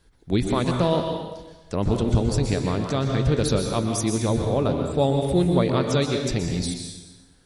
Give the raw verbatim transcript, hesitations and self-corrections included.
會快得多。特朗普總統星期日晚間喺推特上暗示有可能放寬為壓制疫情而